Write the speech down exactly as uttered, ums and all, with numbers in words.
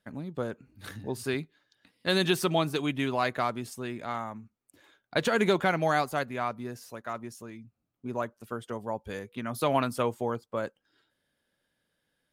apparently, but we'll see. And then just some ones that we do like, obviously. Um, I try to go kind of more outside the obvious. Like, obviously, we like the first overall pick, you know, so on and so forth. But